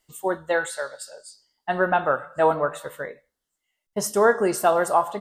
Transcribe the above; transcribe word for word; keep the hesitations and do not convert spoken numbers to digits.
for their services. And remember, no one works for free. Historically, sellers often